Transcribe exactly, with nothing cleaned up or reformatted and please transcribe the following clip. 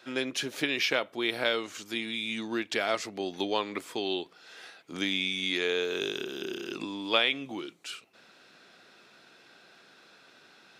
And then to finish up, we have the redoubtable, the wonderful, the uh, languid